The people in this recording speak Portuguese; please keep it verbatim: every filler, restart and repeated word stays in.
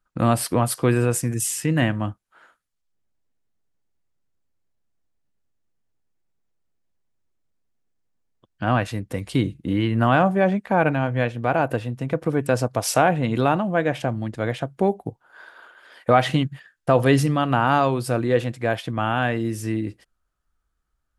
Umas, umas coisas assim de cinema. Não, a gente tem que ir. E não é uma viagem cara, né? É uma viagem barata. A gente tem que aproveitar essa passagem e lá não vai gastar muito, vai gastar pouco. Eu acho que talvez em Manaus ali a gente gaste mais e